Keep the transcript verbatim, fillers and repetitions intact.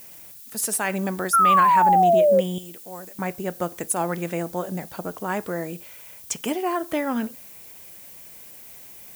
society members may not have an immediate need, or that might be a book that's already available in their public library, to get it out there on